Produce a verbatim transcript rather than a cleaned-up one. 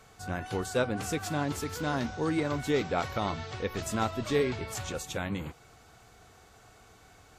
nine four seven, six nine six nine, oriental jade dot com. If it's not the jade, it's just Chinese.